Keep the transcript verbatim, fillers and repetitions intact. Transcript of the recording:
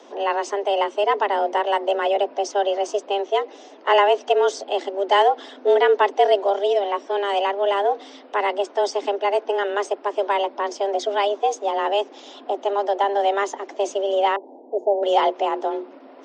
la rasante de la cera para dotarla de mayor espesor y resistencia, a la vez que hemos ejecutado un gran parte recorrido en la zona del arbolado para que estos ejemplares tengan más espacio para la expansión de sus raíces y a la vez estemos dotando de más accesibilidad y seguridad al peatón.